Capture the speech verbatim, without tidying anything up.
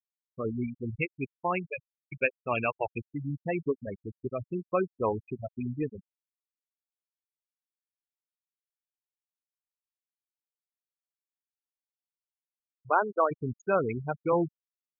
Pro League and hit with fine best sign-up offers for U K bookmakers, but I think both goals should have been given. Van Dijk and Sterling have goals.